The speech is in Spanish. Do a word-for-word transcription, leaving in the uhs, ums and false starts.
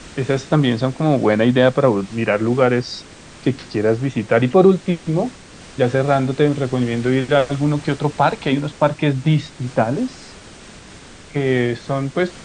Esas también son como buena idea para mirar lugares que quieras visitar. Y por último, ya cerrando, te recomiendo ir a alguno que otro parque. Hay unos parques distritales que son pues